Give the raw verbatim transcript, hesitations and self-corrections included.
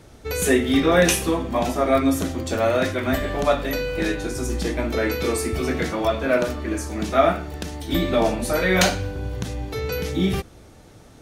Seguido a esto, vamos a agarrar nuestra cucharada de crema de cacahuate, que de hecho esta si checan trae trocitos de cacahuate, era la que les comentaba, y lo vamos a agregar y